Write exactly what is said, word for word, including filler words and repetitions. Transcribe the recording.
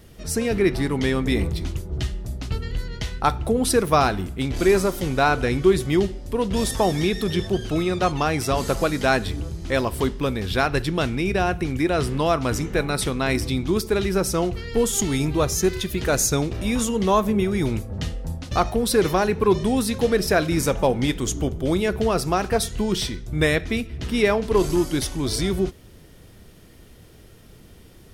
sem agredir o meio ambiente. A Conservale, empresa fundada em dois mil, produz palmito de pupunha da mais alta qualidade. Ela foi planejada de maneira a atender às normas internacionais de industrialização, possuindo a certificação I S O nove mil e um. A Conservale produz e comercializa palmitos pupunha com as marcas Tushi, N E P, que é um produto exclusivo